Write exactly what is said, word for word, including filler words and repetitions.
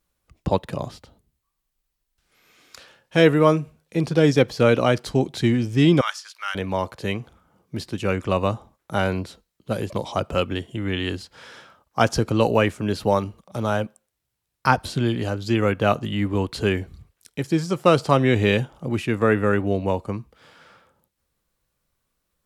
podcast. Hey everyone, in today's episode I talked to the nicest man in marketing, Mister Joe Glover, and that is not hyperbole, he really is. I took a lot away from this one and I absolutely have zero doubt that you will too. If this is the first time you're here, I wish you a very, very warm welcome.